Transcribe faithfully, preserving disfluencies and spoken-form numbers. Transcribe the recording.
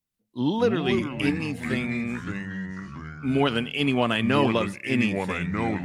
literally anything more than anyone I know loves anything.